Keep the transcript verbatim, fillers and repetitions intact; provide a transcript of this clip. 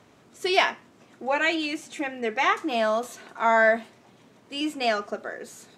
So yeah, what I use to trim their back nails are these nail clippers.